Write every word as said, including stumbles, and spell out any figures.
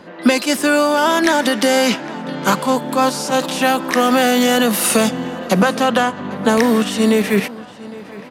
Make it through another day. I cook up such a crumb and a better that now,